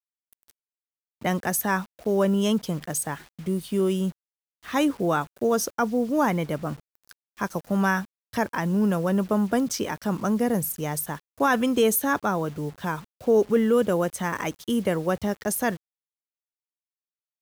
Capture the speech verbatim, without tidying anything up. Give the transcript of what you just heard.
ɗan ƙasa ko wani yankin ƙasa, dukiyoyi, haihuwa ko wasu abubuwa na daban. Haka kuma kar a nuna wani bambanci akan ɓangaren siyasa ko abin da ya saɓa wa doka ko ɓullo da wata aƙidar wata ƙasar